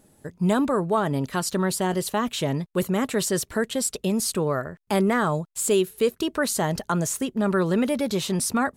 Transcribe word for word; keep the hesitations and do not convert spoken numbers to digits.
Number one in customer satisfaction with mattresses purchased in-store. And now, save fifty percent on the Sleep Number Limited Edition Smart